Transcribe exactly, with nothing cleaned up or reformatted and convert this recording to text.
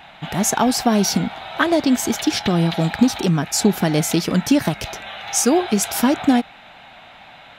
Das Ausweichen. Allerdings ist die Steuerung nicht immer zuverlässig und direkt. So ist Fight Night